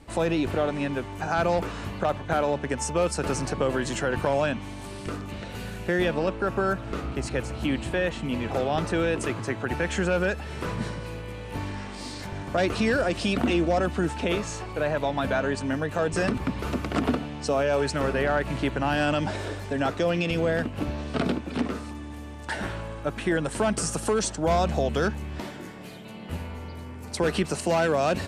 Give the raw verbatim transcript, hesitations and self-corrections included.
Inflate it, you put it on the end of paddle, proper paddle up against the boat so it doesn't tip over as you try to crawl in. Here you have a lip gripper, in case you catch a huge fish and you need to hold on to it so you can take pretty pictures of it. Right here, I keep a waterproof case that I have all my batteries and memory cards in. So I always know where they are, I can keep an eye on them. They're not going anywhere. Up here in the front is the first rod holder. That's where I keep the fly rod.